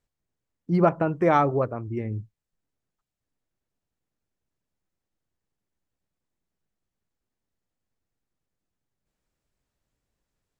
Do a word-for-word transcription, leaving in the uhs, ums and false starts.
y bastante agua también.